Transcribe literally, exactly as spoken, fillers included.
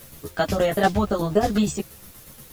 который отработал удар бисек.